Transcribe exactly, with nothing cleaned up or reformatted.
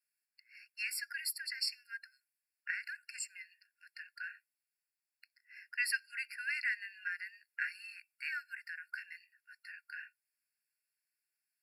예수 그리스도 자신과도 말 돌켜주면 어떨까? 그래서 우리 교회라는 말은 아예 떼어버리도록 하면 어떨까?